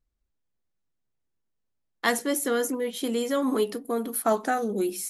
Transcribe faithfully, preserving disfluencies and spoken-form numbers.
As pessoas me utilizam muito quando falta luz.